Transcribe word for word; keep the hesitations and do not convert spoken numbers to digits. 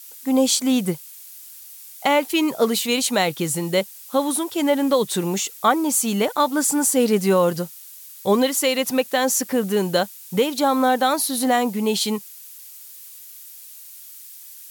Güneşliydi. Elfin alışveriş merkezinde havuzun kenarında oturmuş annesiyle ablasını seyrediyordu. Onları seyretmekten sıkıldığında dev camlardan süzülen güneşin